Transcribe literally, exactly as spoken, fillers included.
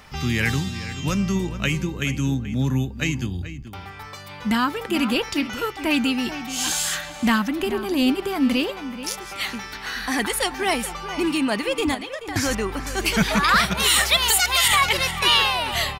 ಎರಡು ಒಂದು ಐದು ಐದು ಮೂರು ಐದು. ದಾವಣಗೆರೆಗೆ ಟ್ರಿಪ್ ಹೋಗ್ತಾ ಇದ್ದೀವಿ. ದಾವಣಗೆರೆನಲ್ಲಿ ಏನಿದೆ ಅಂದ್ರೆ ಅದು ಸರ್ಪ್ರೈಸ್. ನಿಮ್ಗೆ ಮದುವೆ ದಿನ ಗೊತ್ತಾಗೋದು.